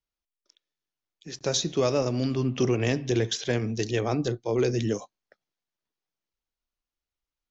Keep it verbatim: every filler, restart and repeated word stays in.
Està situada damunt d'un turonet de l'extrem de llevant del poble de Llo.